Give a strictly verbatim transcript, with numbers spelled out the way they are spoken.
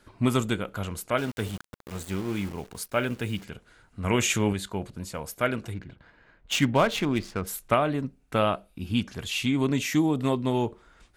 Ми завжди кажемо, Сталін та Гітлер розділили Європу. Сталін та Гітлер нарощував військовий потенціал. Сталін та Гітлер. Чи бачилися Сталін та Гітлер? Чи вони чули один одного